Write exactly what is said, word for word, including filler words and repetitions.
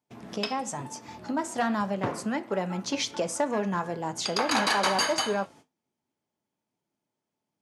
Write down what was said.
Գերազանց։ Հիմա սրան ավելացնում ենք, ուրեմն ճիշտ կեսը, որն ավելացրել ենք, մոտավորապես յուրաքանչյուր